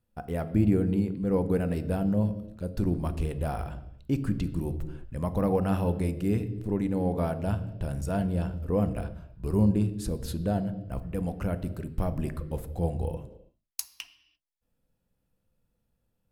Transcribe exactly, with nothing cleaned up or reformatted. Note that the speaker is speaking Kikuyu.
ya birioni mĩrongo ĩna na ithano gaturuma kenda. Equity Group nĩ makoragwo na honge ingĩ bũrũri-inĩ wa Uganda, Tanzania, Rwanda, Burundi, South Sudan na Democratic Republic of Congo.